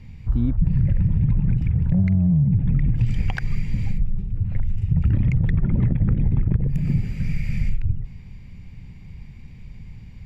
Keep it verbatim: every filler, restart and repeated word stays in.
deep.